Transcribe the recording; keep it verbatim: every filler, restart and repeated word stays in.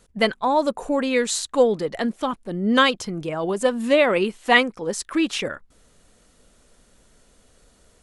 Then all the courtiers scolded and thought the nightingale was a very thankless creature.